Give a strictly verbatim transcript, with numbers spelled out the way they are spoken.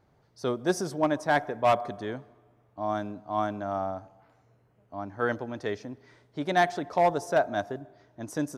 So this is one attack that Bob could do on, on, uh, on her implementation. He can actually call the set method, and since